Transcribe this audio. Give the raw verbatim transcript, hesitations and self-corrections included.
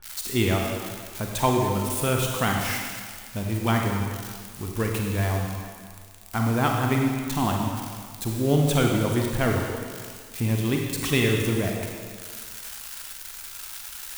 His ear had told him at the first crash that his wagon was breaking down, and without having time to warn Toby of his peril, he had leaped clear of the wreck.